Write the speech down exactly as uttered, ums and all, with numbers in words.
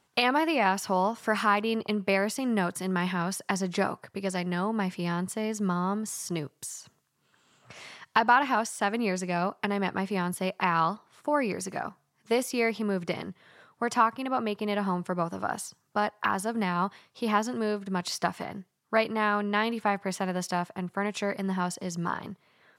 Am I the asshole for hiding embarrassing notes in my house as a joke because I know my fiance's mom snoops? I bought a house seven years ago and I met my fiance Al four years ago. This year he moved in. We're talking about making it a home for both of us, but as of now, he hasn't moved much stuff in. Right now, ninety-five percent of the stuff and furniture in the house is mine.